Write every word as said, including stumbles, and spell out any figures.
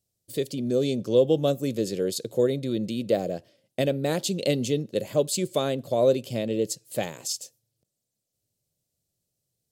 fifty million global monthly visitors, according to Indeed data, and a matching engine that helps you find quality candidates fast.